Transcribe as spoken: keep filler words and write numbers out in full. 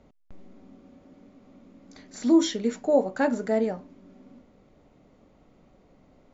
слушай левкова как загорел